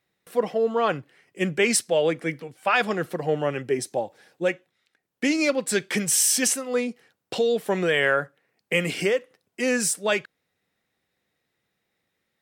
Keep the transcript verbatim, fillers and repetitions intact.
foot home run in baseball, like like the five hundred foot home run in baseball. Like being able to consistently pull from there and hit is like